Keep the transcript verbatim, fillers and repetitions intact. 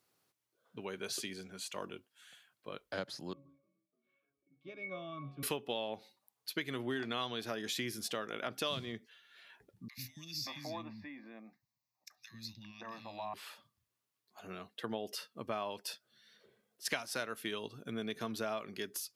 the way this season has started. But absolutely. Getting on to football. Speaking of weird anomalies, how your season started. I'm telling you, before the season, there was a lot of, I don't know, tumult about Scott Satterfield, and then he comes out and gets